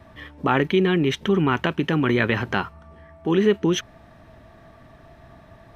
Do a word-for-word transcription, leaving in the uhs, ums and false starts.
બાળકીના નિષ્ઠુર માતા પિતા મળી આવ્યા હતા. પોલીસે પૂછ